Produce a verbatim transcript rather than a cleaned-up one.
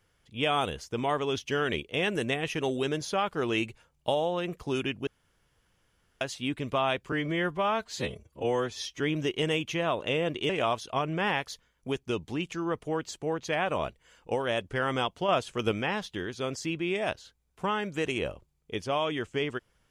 Giannis, The Marvelous Journey, and the National Women's Soccer League, all included with us. You can buy Premier Boxing or stream the N H L and playoffs on Max with the Bleacher Report Sports add-on, or add Paramount Plus for the Masters on C B S. Prime Video. It's all your favorite